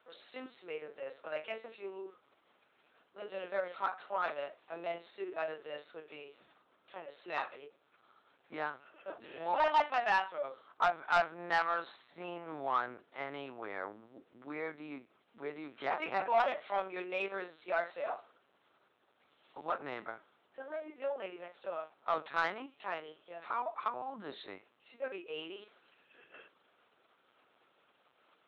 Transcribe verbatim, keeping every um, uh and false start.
suits made of this, but I guess if you lived in a very hot climate, a men's suit out of this would be kind of snappy. Yeah. Well, but I like my bathrobe. I've I've never seen one anywhere. Where do you where do you get it? I think I bought it from your neighbor's yard sale. What neighbor? The lady, the old lady next door. Oh, Tiny? Tiny, yeah. How how old is she? She's gonna be eighty.